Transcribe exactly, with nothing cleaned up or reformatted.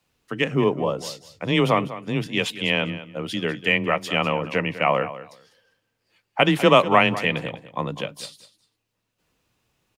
forget who it was. I think it was on. I think it was E S P N. It was either Dan Graziano or Jeremy Fowler. How do you feel about Ryan Tannehill on the Jets?